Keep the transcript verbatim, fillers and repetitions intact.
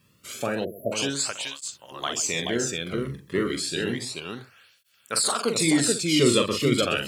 final touches, touches on Lysander, Lysander very soon. Very soon. Now Socrates, Socrates shows up a few shows times, up